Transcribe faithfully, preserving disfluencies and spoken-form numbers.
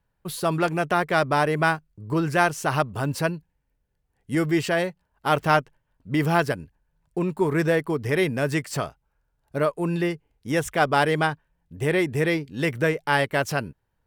संलग्नताका बारेमा गुलजार साहब भन्छन्, यो विषय अर्थात् विभाजन उनको हृदयको धेरै नजिक छ र उनले यसका बारेमा धेरै धेरै लेख्दै आएका छन्।